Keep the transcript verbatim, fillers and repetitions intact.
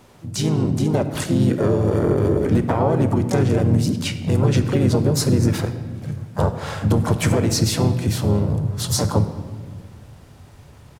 Dean, Dean a pris euh, les paroles, les bruitages et la musique, et moi j'ai pris les ambiances et les effets. Hein. Donc quand tu vois les sessions qui sont, sont cinquante